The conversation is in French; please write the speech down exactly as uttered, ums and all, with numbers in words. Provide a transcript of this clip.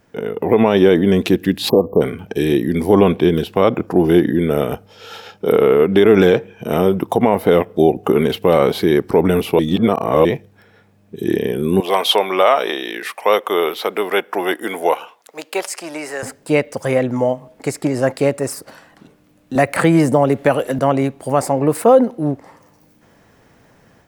Euh, vraiment, il y a une inquiétude certaine et une volonté, n'est-ce pas, de trouver une, euh, des relais, hein, de comment faire pour que, n'est-ce pas, ces problèmes soient guidés. Et nous en sommes là et je crois que ça devrait trouver une voie. Mais qu'est-ce qui les inquiète réellement? Qu'est-ce qui les inquiète? Est-ce la crise dans les, dans les provinces anglophones ou